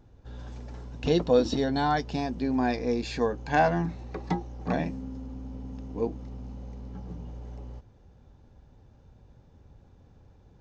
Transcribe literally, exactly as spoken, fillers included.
capo's here. Now I can't do my A short pattern, right? Whoa.